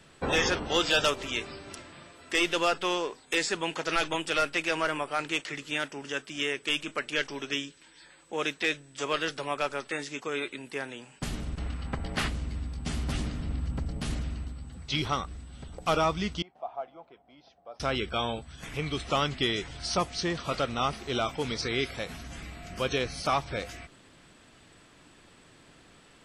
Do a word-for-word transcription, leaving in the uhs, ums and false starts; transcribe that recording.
दहशत बहुत ज्यादा होती है। कई दफा तो ऐसे बम खतरनाक बम चलाते कि हमारे मकान की खिड़कियां टूट जाती है, कई की पट्टियां टूट गई और इतने जबरदस्त धमाका करते हैं इसकी कोई इंतहा नहीं। जी हाँ, अरावली की पहाड़ियों के बीच बसा ये गांव हिंदुस्तान के सबसे खतरनाक इलाकों में से एक है। वजह साफ है,